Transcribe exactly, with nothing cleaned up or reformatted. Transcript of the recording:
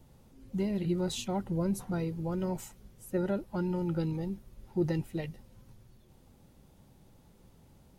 There he was shot once by one of several unknown gunmen, who then fled.